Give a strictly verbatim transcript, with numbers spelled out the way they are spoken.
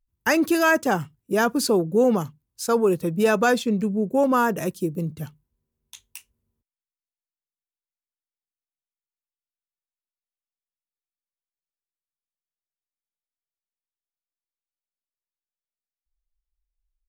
An kira ta ya fi sau goma saboda ta biya bashin dubu goma da ake binta.